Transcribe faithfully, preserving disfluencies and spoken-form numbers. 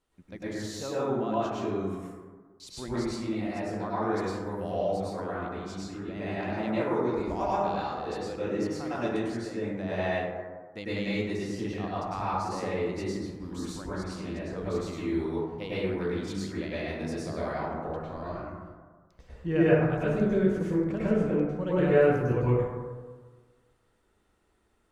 Like, there's so much of Springsteen as an artist revolves around the E Street Band. I never really thought about this, but it's kind of interesting that they made the decision up top to say this is Bruce Springsteen as opposed to, hey, we're the E Street Band and this is our album board to run. Yeah, yeah, I think that from kind of what I gathered from the book,